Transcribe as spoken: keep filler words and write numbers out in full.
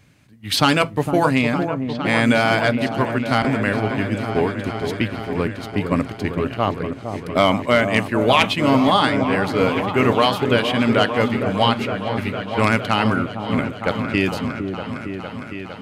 You sign up beforehand, and uh, at the appropriate time, the mayor will give you the floor to get to speak if you'd like to speak on a particular topic. Um, and if you're watching online, there's a, if you go to rossville dash n m dot gov, you can watch if you don't have time or you know got the kids. And,